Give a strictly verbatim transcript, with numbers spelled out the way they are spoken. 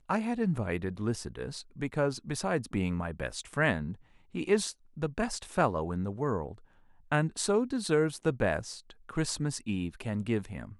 I had invited Lycidas because, besides being my best friend, he is the best fellow in the world, and so deserves the best Christmas Eve can give him.